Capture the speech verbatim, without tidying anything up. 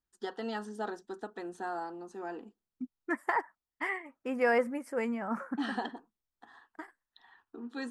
Ya tenías esa respuesta pensada, no se vale. Y yo es mi sueño. Pues